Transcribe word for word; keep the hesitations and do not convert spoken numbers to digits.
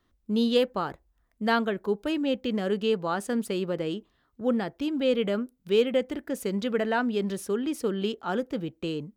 நீயே பார், நாங்கள் குப்பை மேட்டின் அருகே வாசம் செய்வதை, உன் அத்திம்பேரிடம் வேறிடத்திற்குச் சென்று விடலாம் என்று சொல்லி சொல்லி அலுத்து விட்டேன்.